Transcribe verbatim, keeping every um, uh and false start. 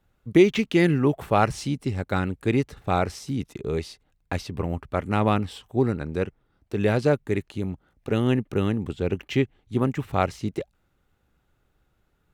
بیٚیہِ چھِ کٮ۪نٛہہ لُکھ فارسی تہِ ہٮ۪کان کٔرِتھ فارسی تہِ ٲسۍ اَسہِ برٛونٛٹھ پرناوان سکوٗلن انٛدر تہٕ لہذا کٔرِکھ یِم پرٛٲنۍ پرٛٲنۍ بُزرگ چھِ یِمن چھُ فارسی تہِ